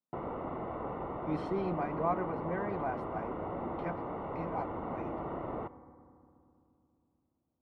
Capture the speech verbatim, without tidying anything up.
You see, my daughter was married last night and kept it up late.